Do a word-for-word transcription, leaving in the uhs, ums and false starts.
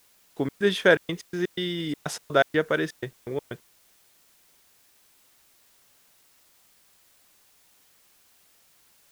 comidas diferentes e a saudade de aparecer em algum momento.